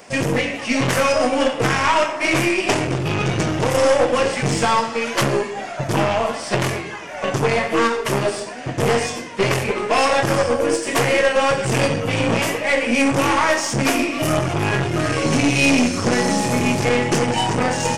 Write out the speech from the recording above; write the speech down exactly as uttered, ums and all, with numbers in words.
You think you know about me? Oh, what you saw me do or say where I was yesterday. All I know is today the Lord took me in and He washed me. He cleansed me in His precious